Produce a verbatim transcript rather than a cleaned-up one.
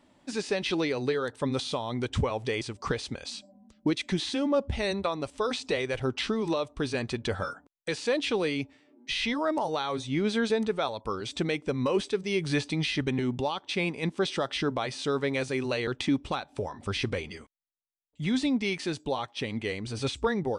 This is essentially a lyric from the song The Twelve Days of Christmas, which Kusuma penned on the first day that her true love presented to her. Essentially, Shirem allows users and developers to make the most of the existing Shiba Inu blockchain infrastructure by serving as a Layer two platform for Shiba Inu. Using DeXa's blockchain games as a springboard,